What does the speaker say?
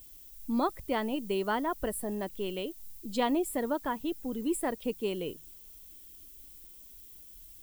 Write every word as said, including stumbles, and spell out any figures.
मग त्याने देवाला प्रसन्न केले, ज्याने सर्व काही पूर्वीसारखे केले.